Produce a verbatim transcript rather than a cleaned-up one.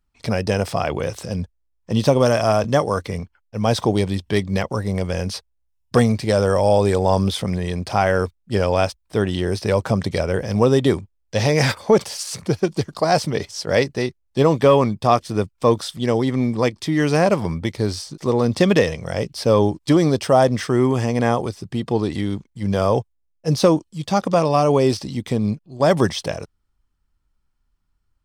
can identify with. And and you talk about uh, networking. At my school, we have these big networking events, bringing together all the alums from the entire, you know, last thirty years. They all come together, and what do they do? They hang out with the, their classmates, right? They they don't go and talk to the folks, you know, even like two years ahead of them, because it's a little intimidating, right? So doing the tried and true, hanging out with the people that you you know. And so you talk about a lot of ways that you can leverage that.